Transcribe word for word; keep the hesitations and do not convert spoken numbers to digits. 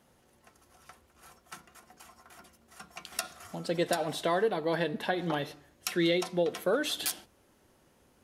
Once I get that one started, I'll go ahead and tighten my three eighths bolt first.